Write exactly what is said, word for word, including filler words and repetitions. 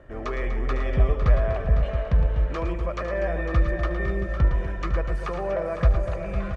The way you did look at. No need for air, no need to breathe. You got the soil, I got the seed.